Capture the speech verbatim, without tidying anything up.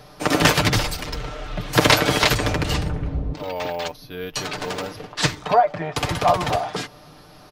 Oh, searching for us. Practice is over.